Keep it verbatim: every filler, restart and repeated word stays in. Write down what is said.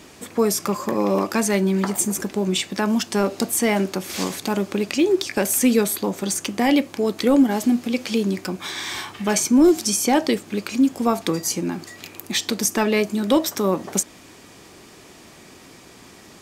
В поисках оказания медицинской помощи, потому что пациентов второй поликлиники, с ее слов, раскидали по трем разным поликлиникам. В восьмую, в десятую и в поликлинику во Авдотьино, что доставляет неудобства.